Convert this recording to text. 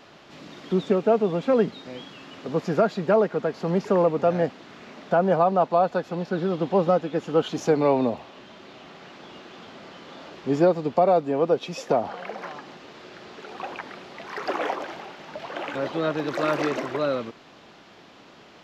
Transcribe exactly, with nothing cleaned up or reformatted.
Tu ste odtiaľto zošali? Hej. Lebo ste zašli ďaleko, tak som myslel, lebo tam je, tam je hlavná pláž, tak som myslel, že to tu poznáte, keď ste došli sem rovno. Vyzerá to tu parádne, voda čistá. Ale tu na tejto pláži je to zlé, lebo